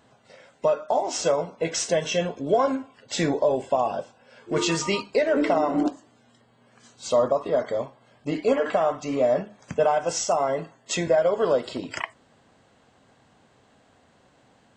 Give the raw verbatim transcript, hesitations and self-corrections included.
but also extension one two oh five, which is the intercom, sorry about the echo, the intercom D N that I've assigned to that overlay key.